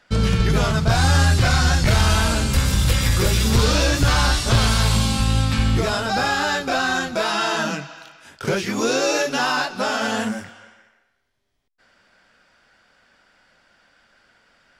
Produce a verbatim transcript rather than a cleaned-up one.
You're gonna burn, burn, burn, 'cause you would not learn. You're gonna burn, burn, burn, 'cause you would not learn.